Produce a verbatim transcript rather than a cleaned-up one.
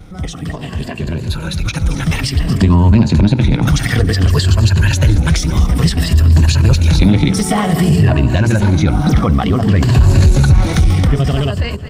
Eso no importa. Está aquí otra vez. Solo estoy buscando una pera visible. Digo, venga, si no se pejero. Vamos a dejar de peso en los huesos. Vamos a probar hasta el máximo. Por eso necesito una par de hostias. ¿Quién elegir? La ventana de la televisión. Con Mariola Rey. ¿Qué pasa, Mariola?